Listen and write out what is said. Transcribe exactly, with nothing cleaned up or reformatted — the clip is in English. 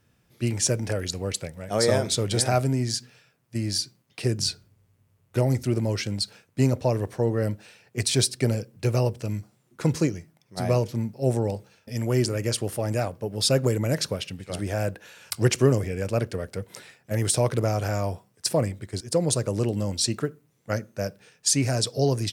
being sedentary is the worst thing, right? Oh, so, yeah. So just yeah. having these these kids going through the motions, being a part of a program, it's just going to develop them completely, right. develop them overall in ways that I guess we'll find out. But we'll segue to my next question because sure. we had Rich Bruno here, the athletic director, and he was talking about how it's funny because it's almost like a little known secret, right? That C has all of these